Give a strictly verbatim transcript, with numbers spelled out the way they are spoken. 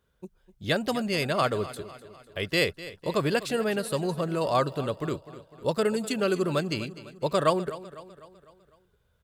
ఎంతమంది అయినా ఆడవచ్చు, అయితే ఒక విలక్షణమైన సమూహంలో ఆడుతున్నప్పుడు, ఒకరు నుంచి నలుగురు మంది ఒక రౌండ్.